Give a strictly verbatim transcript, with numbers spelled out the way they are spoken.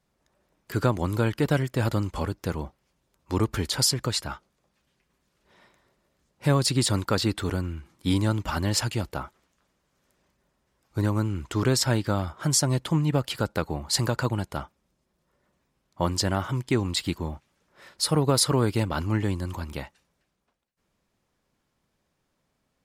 그가 뭔가를 깨달을 때 하던 버릇대로 무릎을 쳤을 것이다. 헤어지기 전까지 둘은 이 년 반을 사귀었다. 은영은 둘의 사이가 한 쌍의 톱니바퀴 같다고 생각하곤 했다. 언제나 함께 움직이고 서로가 서로에게 맞물려 있는 관계.